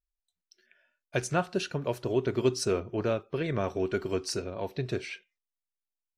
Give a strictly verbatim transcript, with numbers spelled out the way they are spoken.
Als Nachtisch kommt oft rote Grütze oder Bremer rote Grütze auf den Tisch.